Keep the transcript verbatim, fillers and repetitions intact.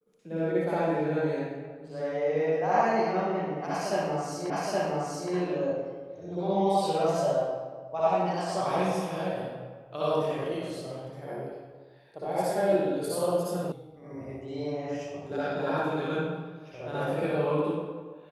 لا بيلف عادي زمان يعني. زي ده عادي إمام من أحسن الممثلين أحسن الممثلين اللي نجوم مصر مثلا، واحد من أحسن طب عايز خمس. حاجة. اه دي حقيقة الصراحة، دي حقيقة. طب عايز حاجة الإثارة مثلا. م- اديني قشطة. لا لعادل إمام. أنا شغال. فاكرها برضه.